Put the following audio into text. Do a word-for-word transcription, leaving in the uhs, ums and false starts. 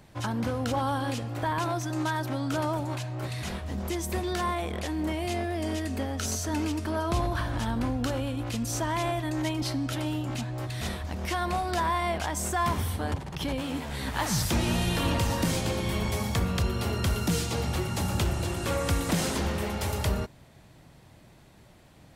Underwater, thousand miles below, a distant light, an iridescent glow. I'm awake inside an ancient dream. I come alive, I suffocate, I scream.